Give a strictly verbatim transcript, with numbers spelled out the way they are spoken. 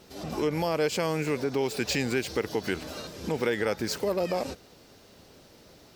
În mare, așa, în jur de două sute cincizeci per copil. Nu prea e gratis școala, dar